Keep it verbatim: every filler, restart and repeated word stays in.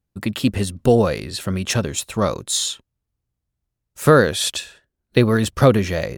who could keep his boys from each other's throats. First, they were his protégés,